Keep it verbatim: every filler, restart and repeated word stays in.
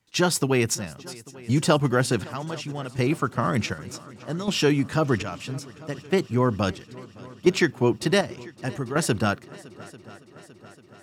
Just the way it sounds. You tell Progressive how much you want to pay for car insurance, and they'll show you coverage options that fit your budget. Get your quote today at Progressive dot com.